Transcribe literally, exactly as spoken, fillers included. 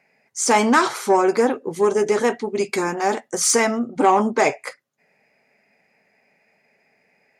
Sein Nachfolger wurde der Republikaner Sam Brownback.